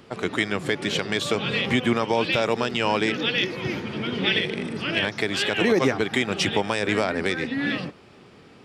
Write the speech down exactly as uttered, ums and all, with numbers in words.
E qui in effetti ci ha messo più di una volta Romagnoli e anche rischiato qualcosa, perché qui non ci può mai arrivare, vedi?